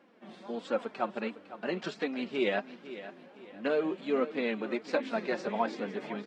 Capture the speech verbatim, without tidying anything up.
All Surfer Company. And interestingly here, no European, with the exception, I guess, of Iceland, if you